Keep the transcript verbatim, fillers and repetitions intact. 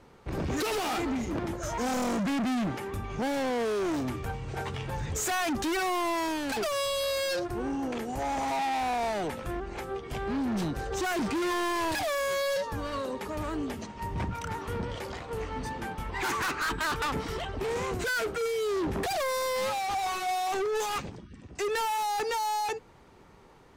Come on! Baby. Oh, baby! Oh! Thank you! Come on! Oh, wow! Mm, thank you! Oh, come on! Thank you! Come on! Oh, no, no!